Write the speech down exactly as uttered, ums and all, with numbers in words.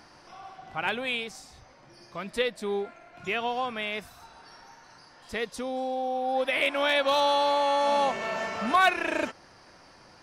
Para Luis. Con Chechu. Diego Gómez. Chechu de nuevo. Mar